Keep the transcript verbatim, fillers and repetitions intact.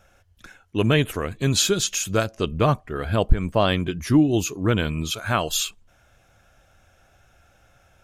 Lemaitre insists that the doctor help him find Jules Renan's house.